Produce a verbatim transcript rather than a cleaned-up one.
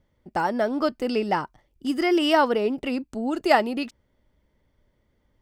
ಅಂತ ನಂಗೊತ್ತಿರ್ಲಿಲ್ಲ. ಇದ್ರಲ್ಲಿ ಅವ್ರ್ ಎಂಟ್ರಿ ಪೂರ್ತಿ ಅನಿರೀಕ್ಷಿತ.